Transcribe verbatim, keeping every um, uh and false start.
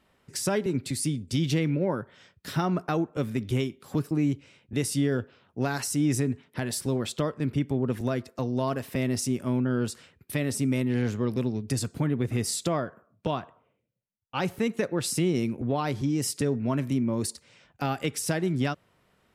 Exciting to see D J Moore come out of the gate quickly this year. Last season had a slower start than people would have liked. A lot of fantasy owners, fantasy managers were a little disappointed with his start, but I think that we're seeing why he is still one of the most uh, exciting young